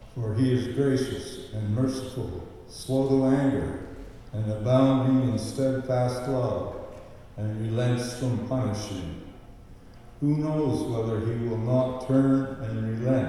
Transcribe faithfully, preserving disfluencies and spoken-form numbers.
For he is gracious and merciful, slow to anger, and abounding in steadfast love, and relents from punishing. Who knows whether he will not turn and relent